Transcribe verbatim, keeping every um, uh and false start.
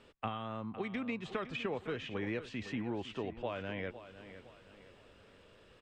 Um, we do need to start the show officially. The F C C rules still apply. Now